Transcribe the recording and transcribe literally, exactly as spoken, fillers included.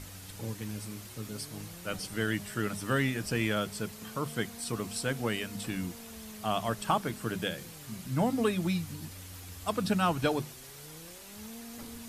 organism for this one. That's very true, and it's a very it's a uh, it's a perfect sort of segue into uh, our topic for today. Normally, we up until now have dealt with